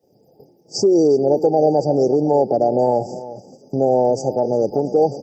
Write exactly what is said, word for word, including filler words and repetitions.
Sí, me lo tomaré más a mi ritmo para no, no sacarme de punto.